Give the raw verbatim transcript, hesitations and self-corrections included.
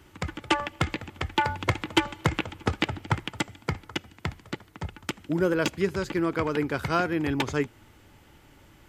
Una de las piezas que no acaba de encajar en el mosaico